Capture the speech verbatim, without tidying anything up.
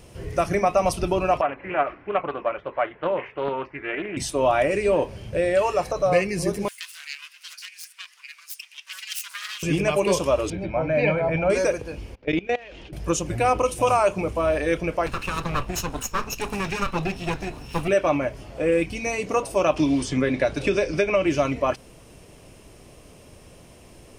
Τα χρήματά μας που δεν μπορούν να πάνε, πού να πρωτοπάνε, στο φαγητό, στο, στη ΔΕΗ, στο αέριο, ε, όλα αυτά τα... Μπαίνει ζήτημα. Είναι πολύ σοβαρό ζήτημα, ναι, εννοείται. Είναι, προσωπικά πρώτη φορά έχουμε, έχουν πάει κάποια άτομα πίσω από τους πάγους και έχουν δει ένα ποντίκι γιατί το βλέπαμε. Ε, και είναι η πρώτη φορά που συμβαίνει κάτι τέτοιο, δεν, δεν γνωρίζω αν υπάρχει.